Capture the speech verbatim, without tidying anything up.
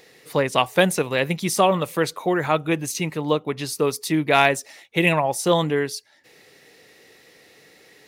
plays offensively. I think you saw in the first quarter how good this team could look with just those two guys hitting on all cylinders.